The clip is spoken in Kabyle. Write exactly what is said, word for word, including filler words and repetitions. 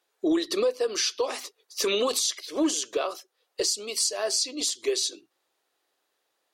Weltma tamecṭuḥt temmut seg tbuzeggaɣt asmi tesɛa sin iseggasen.